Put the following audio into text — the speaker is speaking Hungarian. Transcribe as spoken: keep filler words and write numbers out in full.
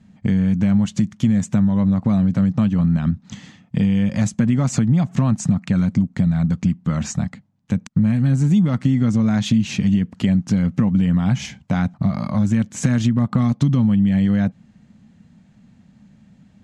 de most itt kinéztem magamnak valamit, amit nagyon nem. Ez pedig az, hogy mi a francnak kellett Luke Kennard a Clippersnek. Tehát, mert ez az Ibaka igazolás is egyébként problémás, tehát azért Serge Ibaka, tudom, hogy milyen jó ját,